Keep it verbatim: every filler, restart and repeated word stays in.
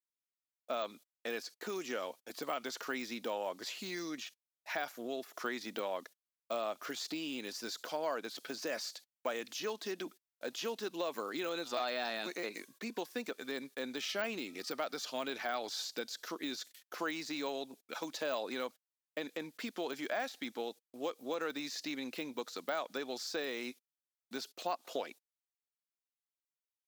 Um, and it's Cujo. It's about this crazy dog, this huge half-wolf crazy dog. Uh, Christine is this car that's possessed by a jilted a jilted lover. You know, and it's oh, like, yeah, yeah. people think of it. And, and The Shining, it's about this haunted house that's cr- is crazy old hotel, you know. And and people, if you ask people, what, what are these Stephen King books about, they will say this plot point.